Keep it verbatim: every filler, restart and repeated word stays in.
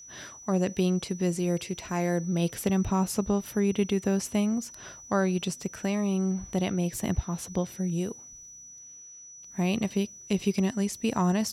or that being too busy or too tired makes it impossible for you to do those things? Or are you just declaring that it makes it impossible for you? Right? And if you, if you can at least be honest